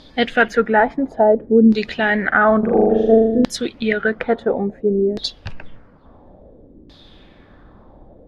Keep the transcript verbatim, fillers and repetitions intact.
Etwa zur gleichen Zeit wurden die kleinen A und O-Geschäfte zu ihre Kette umfirmiert.